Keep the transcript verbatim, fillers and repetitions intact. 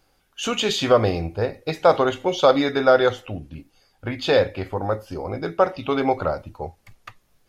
Successivamente è stato responsabile dell'area studi, ricerche e formazione del Partito Democratico.